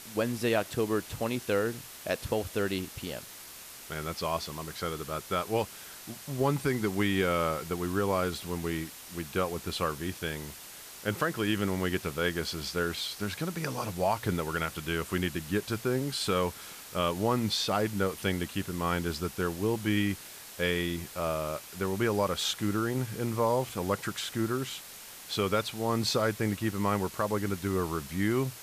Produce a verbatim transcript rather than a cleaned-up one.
Wednesday, October twenty-third at twelve thirty p m Man, that's awesome. I'm excited about that. Well, one thing that we uh, that we realized when we, we dealt with this R V thing, and frankly, even when we get to Vegas, is there's there's going to be a lot of walking that we're going to have to do if we need to get to things. So uh, one side note thing to keep in mind is that there will be a uh, there will be a lot of scootering involved, electric scooters. So that's one side thing to keep in mind. We're probably going to do a review